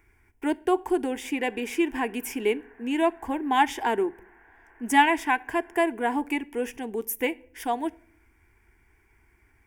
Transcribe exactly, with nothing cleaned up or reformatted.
প্রত্যক্ষদর্শীরা বেশিরভাগই ছিলেন নিরক্ষর মার্শ আরব, যাঁরা সাক্ষাৎকার গ্রাহকের প্রশ্ন বুঝতে সম